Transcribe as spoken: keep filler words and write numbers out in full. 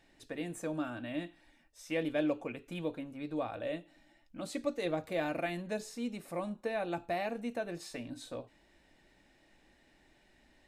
esperienze umane, sia a livello collettivo che individuale, non si poteva che arrendersi di fronte alla perdita del senso.